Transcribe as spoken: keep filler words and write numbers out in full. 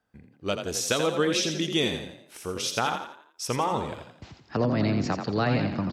Let the celebration begin. First stop, Somalia. Hello, my name is Abdullah. I'm from